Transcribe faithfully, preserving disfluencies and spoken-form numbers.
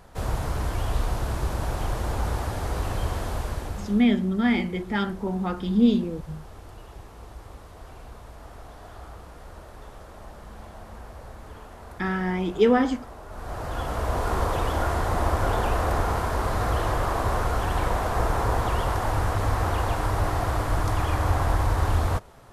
Isso mesmo, não é? The Town com Rock in Rio. Ai, eu acho que